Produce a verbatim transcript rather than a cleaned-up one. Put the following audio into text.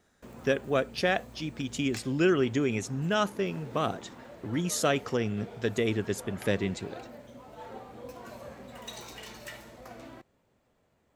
that what ChatGPT is literally doing is nothing but recycling the data that's been fed into it.